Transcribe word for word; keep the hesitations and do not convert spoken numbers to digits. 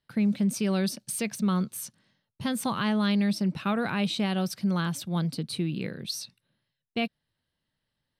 cream concealers, six months. Pencil eyeliners and powder eyeshadows can last one to two years. Back